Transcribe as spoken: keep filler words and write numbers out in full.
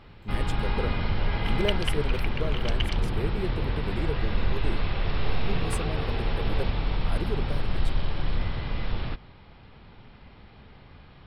மேட்சுக்கு அப்புறம் இங்கிலாந்தை சேர்ந்த ஃபுட்பால் ஃபேன்ஸ் ஸ்டேடியத்தை விட்டு வெளியில போகும்போது ரொம்ப மோசமா நடந்துக்கிட்ட விதம் அருவருப்பா இருந்துச்சு.